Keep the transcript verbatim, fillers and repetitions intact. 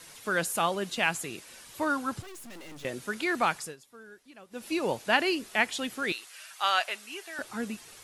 for a solid chassis, for a replacement engine, for gearboxes, for, you know, the fuel. That ain't actually free. Uh, and neither are the